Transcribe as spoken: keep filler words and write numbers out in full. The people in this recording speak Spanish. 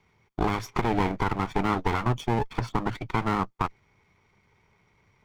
La estrella internacional de la noche es la mexicana